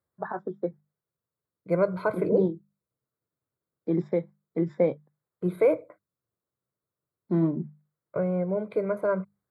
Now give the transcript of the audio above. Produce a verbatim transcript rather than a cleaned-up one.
بحرف الف. جماد بحرف الايه؟ الايه الف الفاء. الفاء. امم ممكن مثلا